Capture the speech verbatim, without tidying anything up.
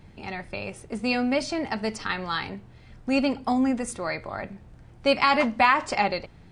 interface is the omission of the timeline, leaving only the storyboard. They've added batch editing,